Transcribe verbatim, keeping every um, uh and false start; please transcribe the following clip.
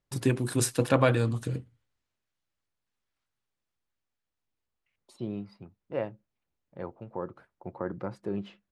do tempo que você tá trabalhando, cara. Sim, sim. É, é, eu concordo, cara. Concordo bastante.